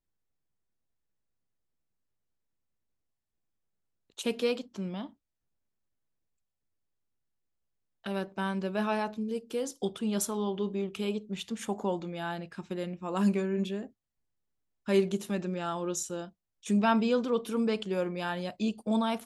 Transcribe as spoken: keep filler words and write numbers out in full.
Çekya'ya gittin mi? Evet ben de ve hayatımda ilk kez otun yasal olduğu bir ülkeye gitmiştim. Şok oldum yani kafelerini falan görünce. Hayır gitmedim ya orası. Çünkü ben bir yıldır oturum bekliyorum yani. Ya ilk on ay